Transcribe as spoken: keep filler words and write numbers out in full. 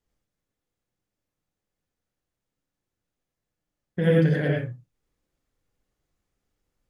فهمتك، ايوه.